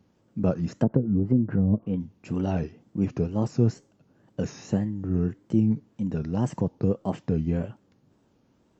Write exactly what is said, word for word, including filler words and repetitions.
But it started losing ground in July, with the losses accelerating in the last quarter of the year.